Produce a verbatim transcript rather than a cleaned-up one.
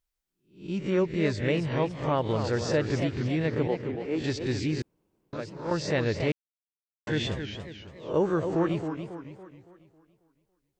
Ethiopia's main health problems are said to be communicable contagious diseases, poor sanitation, nutrition. Over forty